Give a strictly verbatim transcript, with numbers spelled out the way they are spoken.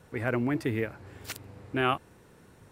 We had them winter here. Now,